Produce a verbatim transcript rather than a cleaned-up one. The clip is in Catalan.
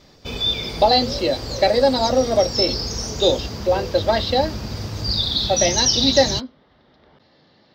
València, carrer de Navarro Reverter, dos, plantes baixa, setena i vuitena.